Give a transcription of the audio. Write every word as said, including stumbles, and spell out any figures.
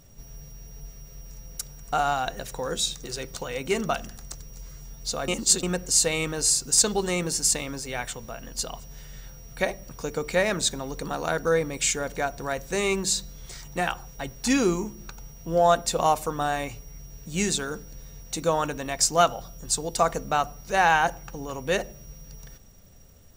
uh, of course, is a play again button. So I can name it the same as, the symbol name is the same as the actual button itself. Okay, click OK. I'm just going to look at my library, make sure I've got the right things. Now, I do want to offer my user to go on to the next level. And so we'll talk about that a little bit.